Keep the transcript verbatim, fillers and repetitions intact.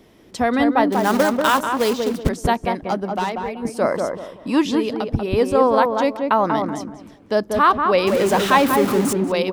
determined by the number of oscillations per second of the vibrating source, usually a piezoelectric element. The top wave is a high-frequency wave